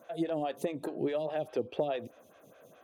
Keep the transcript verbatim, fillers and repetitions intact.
you know, I think we all have to apply